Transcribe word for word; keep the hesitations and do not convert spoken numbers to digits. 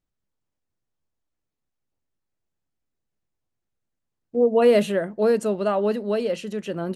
我我也是，我也做不到，我就我也是就只能